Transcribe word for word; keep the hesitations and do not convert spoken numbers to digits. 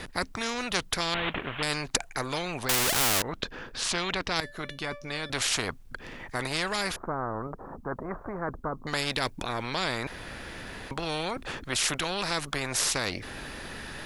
At noon the tide went a long way out so that I could get near the ship, and here I found that if we had but made up our mind, board we should all have been safe.